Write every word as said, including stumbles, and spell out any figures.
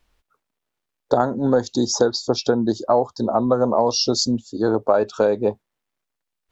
Danken möchte ich selbstverständlich auch den anderen Ausschüssen für ihre Beiträge.